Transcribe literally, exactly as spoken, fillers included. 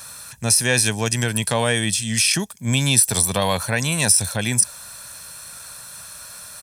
На связи Владимир Николаевич Ющук, министр здравоохранения Сахалинска.